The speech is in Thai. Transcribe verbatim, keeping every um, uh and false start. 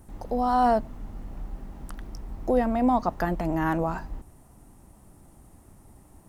กูว่ากูยังไม่เหมาะกับการแต่งงานวะ